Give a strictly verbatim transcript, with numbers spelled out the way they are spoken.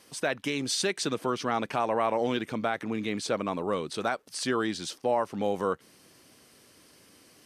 that game six in the first round of Colorado, only to come back and win game seven on the road. So that series is far from over.